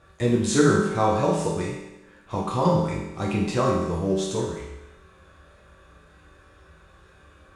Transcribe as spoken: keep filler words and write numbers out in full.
And observe how healthily, how calmly I can tell you the whole story.